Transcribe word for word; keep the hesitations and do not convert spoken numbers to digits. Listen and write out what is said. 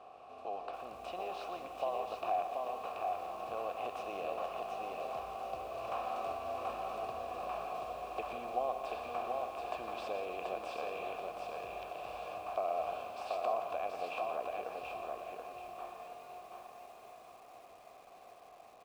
will continuously follow the path, follow the path until it hits the end, it hits the end. If you want, if you want to say, let's say, let's say, uh, stop the animation right, the animation right here.